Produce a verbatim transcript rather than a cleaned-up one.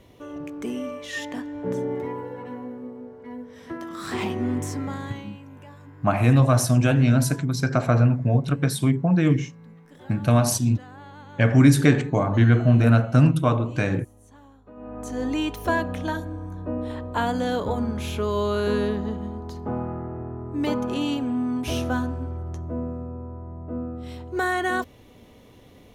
Die Stadt, doch hängt mein Uma renovação de aliança que você está fazendo com outra pessoa e com Deus. Então, assim, é por isso que tipo, a Bíblia condena tanto o adultério. Lied verklang alle Unschuld mit ihm schwand. Meiner